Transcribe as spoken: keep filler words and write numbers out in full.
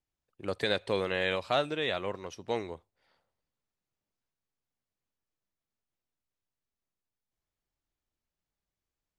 Los tienes todo en el hojaldre y al horno, supongo.